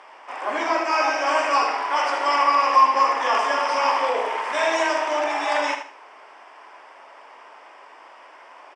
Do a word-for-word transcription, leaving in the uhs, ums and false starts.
Ja hyvät naiset ja herrat, katsokaa Ranaton porttia, sieltä saapuu neljän tunnin jälkeen.